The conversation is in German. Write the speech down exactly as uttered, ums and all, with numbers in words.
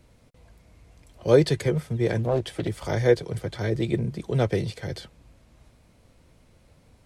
Heute kämpfen wir erneut für die Freiheit und verteidigen die Unabhängigkeit.